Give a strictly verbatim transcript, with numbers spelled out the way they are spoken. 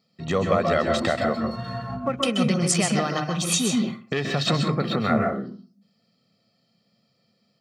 Yo vaya a buscarlo. ¿Por qué no denunciarlo a la policía? Es asunto personal.